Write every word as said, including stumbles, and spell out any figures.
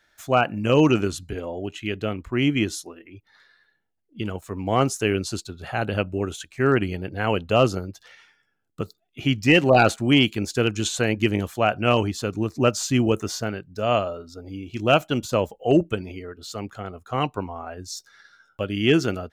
flat no to this bill, which he had done previously. You know, for months they insisted it had to have border security in it. Now it doesn't. But he did last week, instead of just saying, giving a flat no, he said, Let, let's see what the Senate does. And he, he left himself open here to some kind of compromise, but he is in a